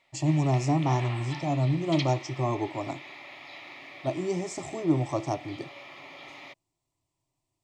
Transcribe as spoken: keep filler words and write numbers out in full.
قشنگ منظم برنامه‌ریزی کردن، میدونن باید چی کار بکنن و این یه حس خوبی به مخاطب میده.